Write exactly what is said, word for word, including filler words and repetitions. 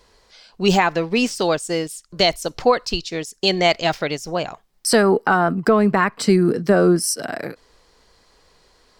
we have the resources that support teachers in that effort as well. So um, going back to those uh,